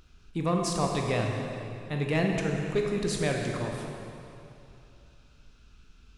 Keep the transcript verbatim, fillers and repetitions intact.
Ivan stopped again, and again turned quickly to Smerdjakov.